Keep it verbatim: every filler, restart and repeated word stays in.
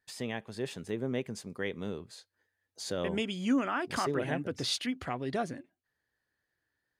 Seeing acquisitions. They've been making some great moves. So and maybe you and I we'll comprehend, but the street probably doesn't.